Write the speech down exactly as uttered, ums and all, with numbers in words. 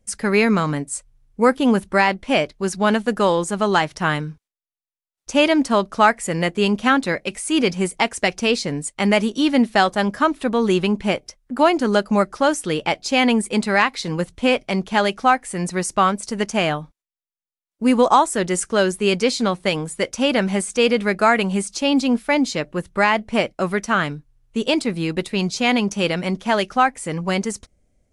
career moments, working with Brad Pitt was one of the goals of a lifetime. Tatum told Clarkson that the encounter exceeded his expectations and that he even felt uncomfortable leaving Pitt. Going to look more closely at Channing's interaction with Pitt and Kelly Clarkson's response to the tale. We will also disclose the additional things that Tatum has stated regarding his changing friendship with Brad Pitt over time. The interview between Channing Tatum and Kelly Clarkson went as planned.